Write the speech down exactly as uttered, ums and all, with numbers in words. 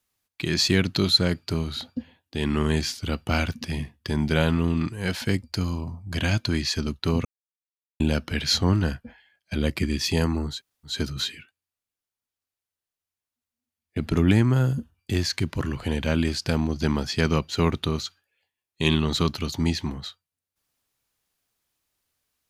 que ciertos actos de nuestra parte tendrán un efecto grato y seductor en la persona a la que deseamos seducir. El problema es que por lo general estamos demasiado absortos en nosotros mismos.